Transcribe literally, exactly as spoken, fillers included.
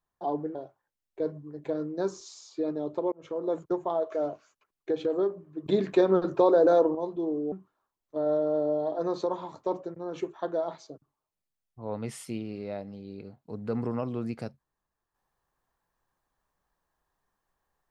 او من كان كان ناس يعني يعتبر مش هقول لك دفعه ك كشباب جيل كامل طالع لا رونالدو. فانا صراحه اخترت ان انا اشوف حاجه احسن. هو ميسي يعني قدام رونالدو دي كانت